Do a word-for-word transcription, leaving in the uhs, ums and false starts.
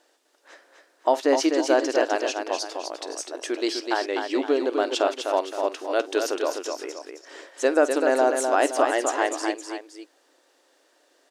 Auf der Auf Titelseite der, der Rheinischen Post von heute ist natürlich eine jubelnde Mannschaft von Fortuna Düsseldorf zu sehen. Sensationeller zwei zu eins Heimsieg